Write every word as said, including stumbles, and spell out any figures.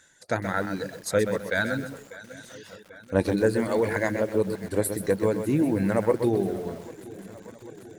افتح محل سايبر فعلا. انا كان لازم اول حاجه اعملها دراسه الجدول دي، وان انا برضو